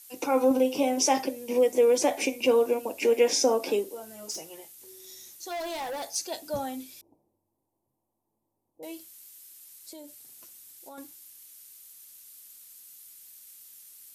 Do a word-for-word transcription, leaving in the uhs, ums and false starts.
probably came second with the reception children, which were just so cute when they were singing it. So yeah, let's get going. Three, two, one.